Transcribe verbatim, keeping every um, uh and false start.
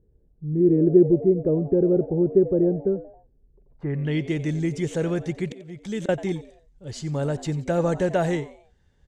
मी railway booking काउंटरवर पोहोचेपर्यंत चेन्नई ते दिल्लीची सर्व तिकीटे विकली जातील अशी मला चिंता वाटत आहे.